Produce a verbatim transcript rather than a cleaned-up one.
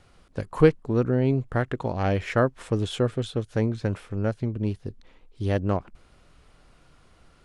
That quick, glittering, practical eye, sharp for the surface of things and for nothing beneath it, he had not.